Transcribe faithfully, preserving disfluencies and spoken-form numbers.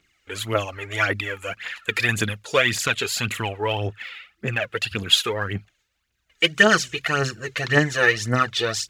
as well. I mean, the idea of the, the cadenza, and it plays such a central role in that particular story. It does, because the cadenza is not just